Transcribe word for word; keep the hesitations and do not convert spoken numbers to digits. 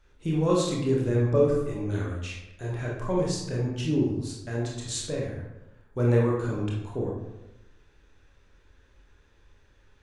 He was to give them both in marriage, and had promised them jewels and to spare when they were come to court.